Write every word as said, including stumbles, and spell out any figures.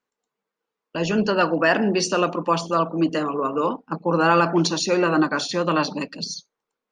La Junta de Govern, vista la proposta del Comitè Avaluador, acordarà la concessió i la denegació de les beques.